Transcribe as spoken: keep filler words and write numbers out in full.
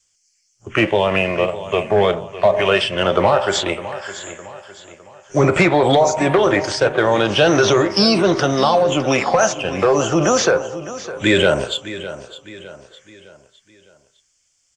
The people, I mean the, the broad population in a democracy. When the people have lost the ability to set their own agendas or even to knowledgeably question those who do set the agendas.